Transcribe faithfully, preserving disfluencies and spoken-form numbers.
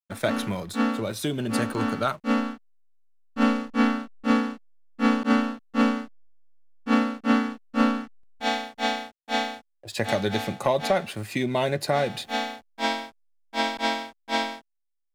effects modes. So let's zoom in and take a look at that. Let's check out the different chord types, a few minor types.